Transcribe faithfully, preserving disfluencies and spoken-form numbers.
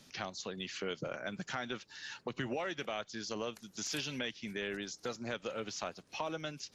council any further. And the kind of what we're worried about is a lot of the decision making there is doesn't have the oversight of Parliament.